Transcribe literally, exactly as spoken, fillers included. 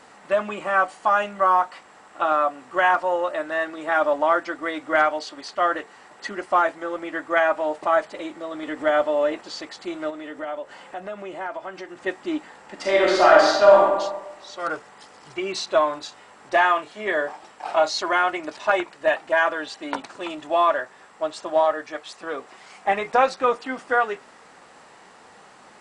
Then we have fine rock um, gravel, and then we have a larger grade gravel. So we start at two to five millimeter gravel, five to eight millimeter gravel, eight to sixteen millimeter gravel, and then we have one hundred fifty potato-sized stones, sort of these stones down here, uh, surrounding the pipe that gathers the cleaned water once the water drips through. And it does go through fairly